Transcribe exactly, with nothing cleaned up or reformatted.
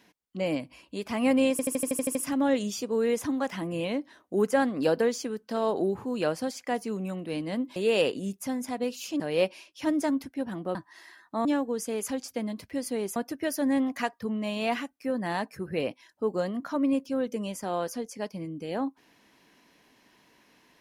네, 이 당연히 삼월 이십오일 선거 당일 오전 여덟 시부터 오후 여섯 시까지 운용되는 이천사백오십 서의 현장 투표 방법 여 곳에 설치되는 투표소에서 투표소는 각 동네의 학교나 교회 혹은 커뮤니티 홀 등에서 설치가 되는데요.